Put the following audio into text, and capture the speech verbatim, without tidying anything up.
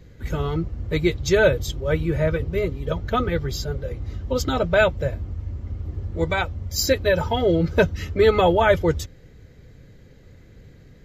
come, they get judged. Well, you haven't been. You don't come every Sunday. Well, it's not about that. We're about sitting at home. Me and my wife were